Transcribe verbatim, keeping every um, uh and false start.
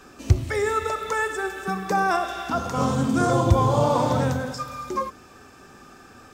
Feel the presence of God upon the waters.